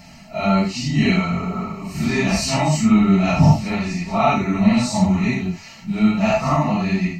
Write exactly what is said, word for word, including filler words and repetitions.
euh, qui euh, faisait de la science le, la porte vers les étoiles, le moyen de s'envoler, de, de, d'atteindre des,